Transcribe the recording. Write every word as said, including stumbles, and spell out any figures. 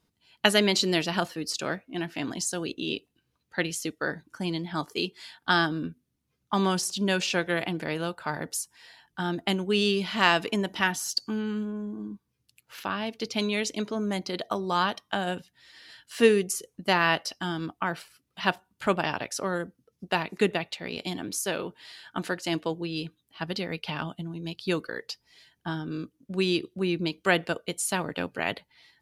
as I mentioned, there's a health food store in our family, so we eat pretty super clean and healthy, um, almost no sugar and very low carbs. Um, and we have in the past um, five to ten years implemented a lot of foods that um, are have probiotics or back, good bacteria in them. So, um, for example, we have a dairy cow and we make yogurt. Um, we we make bread, but it's sourdough bread.